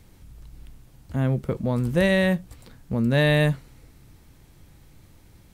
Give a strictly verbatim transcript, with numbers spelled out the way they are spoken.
And we'll put one there, one there.